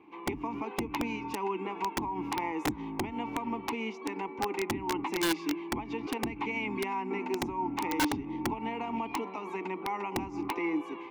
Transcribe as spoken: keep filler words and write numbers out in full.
If I fuck your bitch, I will never confess. Man, if I'm a bitch, then I put it in rotation. Bunch of chana game, yeah, niggas on passion. Konera ma two thousand and baranga zutenzi.